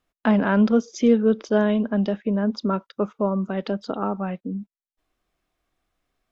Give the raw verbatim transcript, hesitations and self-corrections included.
Ein anderes Ziel wird sein, an der Finanzmarktreform weiterzuarbeiten.